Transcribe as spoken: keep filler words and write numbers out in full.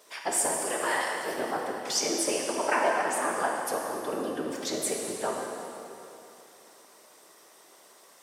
se budeme věnovat Třinci. Je to právě padesát let, co kulturní dům v Třinci uvítal.